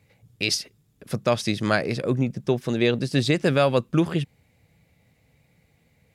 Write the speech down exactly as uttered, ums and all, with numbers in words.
is fantastisch, maar is ook niet de top van de wereld. Dus er zitten wel wat ploegjes